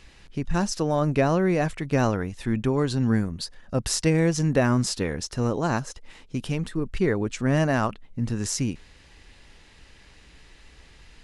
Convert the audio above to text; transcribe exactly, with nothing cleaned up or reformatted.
He passed along gallery after gallery, through doors and rooms, upstairs and downstairs, till at last he came to a pier which ran out into the sea.